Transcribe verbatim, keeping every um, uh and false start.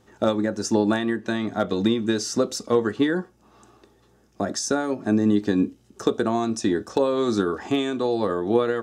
Uh, we got this little lanyard thing. I believe this slips over here like so, and then you can clip it on to your clothes or handle or whatever.